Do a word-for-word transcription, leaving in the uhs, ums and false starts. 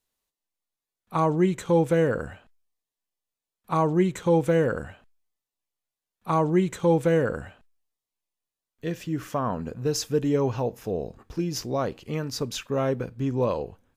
haricots vert, haricots vert, haricots vert. If you found this video helpful, please like and subscribe below.